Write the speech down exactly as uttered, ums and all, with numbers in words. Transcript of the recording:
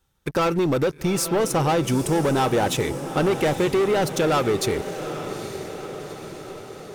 સરકારની મદદથી સ્વસહાય જૂથો બનાવ્યા છે અને કેફેટેરિયાસ ચલાવે છે.